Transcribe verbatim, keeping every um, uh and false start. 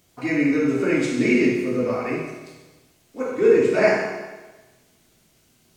giving them the things needed for the body, what good is that?